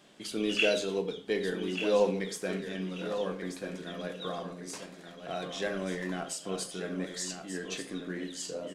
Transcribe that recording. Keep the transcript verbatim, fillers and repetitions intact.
So when these guys are a little bit bigger, we will mix them in with our Orpingtons and our light Brahmins. Uh, generally, you're not supposed to mix your chicken breeds. Uh,